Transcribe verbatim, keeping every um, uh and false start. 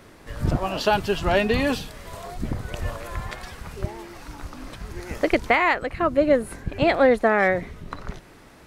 Is that one of Santa's reindeers? Look at that. Look how big his antlers are.